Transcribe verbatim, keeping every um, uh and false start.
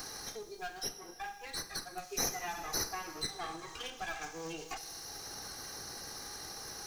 Seguint les contactes que beneficiaran dels canvis en el nucli per a reduir